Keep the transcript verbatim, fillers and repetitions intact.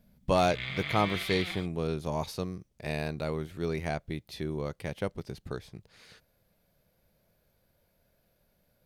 But the conversation was awesome, and I was really happy to uh, catch up with this person.